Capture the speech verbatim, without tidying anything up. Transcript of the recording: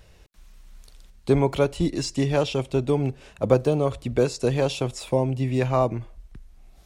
Demokratie ist die Herrschaft der Dummen, aber dennoch die beste Herrschaftsform, die wir haben.